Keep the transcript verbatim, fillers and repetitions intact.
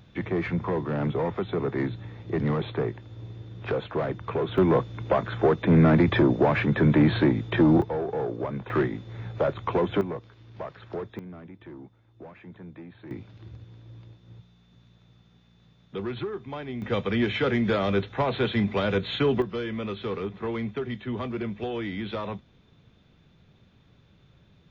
education programs or facilities in your state. Just right. Closer Look, Box fourteen ninety-two, Washington, D C two oh oh one three. That's Closer Look, Box fourteen ninety-two, Washington, D C The Reserve Mining Company is shutting down its processing plant at Silver Bay, Minnesota, throwing thirty-two hundred employees out of